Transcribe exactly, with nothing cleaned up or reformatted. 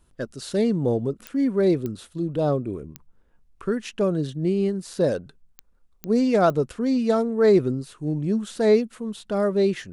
At the same moment three ravens flew down to him, perched on his knee, and said, "We are the three young ravens whom you saved from starvation.